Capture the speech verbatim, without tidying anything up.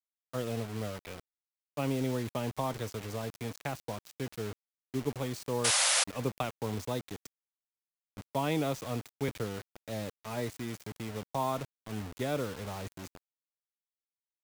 heartland of America. Find me anywhere you find podcasts such as iTunes, Castbox, Stitcher, Google Play Store, and other platforms like it. Find us on Twitter at I C Sativa Pod, on Getter at I C Sativa.